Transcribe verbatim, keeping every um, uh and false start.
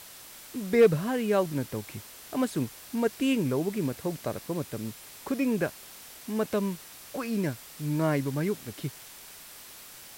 ꯕꯦꯚꯥꯔ ꯌꯥꯎꯗꯅ ꯇꯧꯈꯤ ꯑꯃꯁꯨꯡ ꯃꯇꯦꯡ ꯂꯧꯕꯒꯤ ꯃꯊꯧ ꯇꯥꯔꯛꯄ ꯃꯇꯝ ꯈꯨꯗꯤꯡꯗ ꯃꯇꯝ ꯀꯨꯏꯅ ꯉꯥꯏꯕ ꯃꯥꯌꯣꯛꯅꯈꯤ꯫